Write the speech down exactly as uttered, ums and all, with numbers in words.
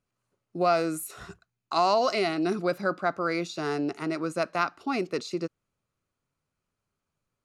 was all in with her preparation, and it was at that point that she